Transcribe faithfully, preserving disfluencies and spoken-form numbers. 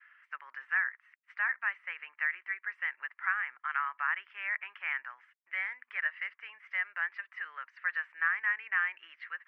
Desserts. Start by saving thirty-three percent with Prime on all body care and candles. Then get a fifteen stem bunch of tulips for just nine ninety-nine each with